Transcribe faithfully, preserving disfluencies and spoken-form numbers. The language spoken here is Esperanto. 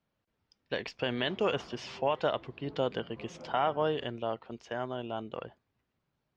La eksperimento estis forte apogita de registaroj en la koncernaj landoj.